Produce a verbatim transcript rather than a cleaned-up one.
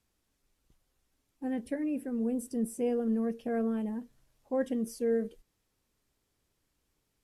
An attorney from Winston-Salem, North Carolina, Horton served